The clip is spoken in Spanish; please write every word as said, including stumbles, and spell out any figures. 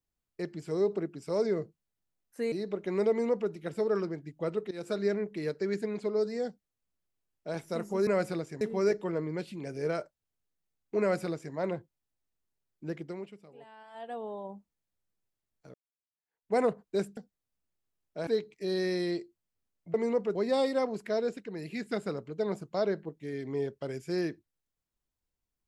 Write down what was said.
episodio por episodio. Sí. Sí, porque no es lo mismo platicar sobre los veinticuatro que ya salieron, que ya te viste en un solo día, a estar sí, jodiendo sí. una vez a la semana. Y jode con la misma chingadera una vez a la semana. Le quitó mucho sabor. Claro. Bueno, esto. Eh, lo mismo, voy a ir a buscar ese que me dijiste, hasta la plata no se pare, porque me parece